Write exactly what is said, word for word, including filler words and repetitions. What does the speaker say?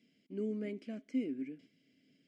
Nomenklatur.